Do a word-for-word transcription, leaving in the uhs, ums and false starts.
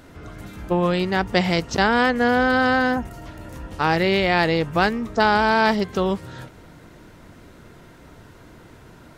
कोई ना पहचाना, अरे अरे बनता है तो